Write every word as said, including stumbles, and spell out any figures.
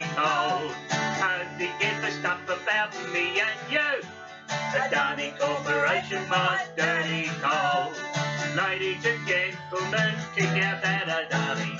Oh, and he gets the stuff about me and you. The Darnie Corporation, my dirty coal. Ladies and gentlemen, kick out that Darnie.